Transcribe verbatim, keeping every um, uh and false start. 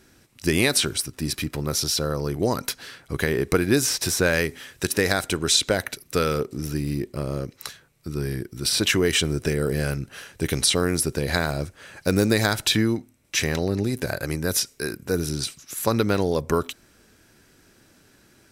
the answers that these people necessarily want. Okay, but it is to say that they have to respect the the uh, the the situation that they are in, the concerns that they have, and then they have to channel and lead that. I mean, that's that is as fundamental a Burke.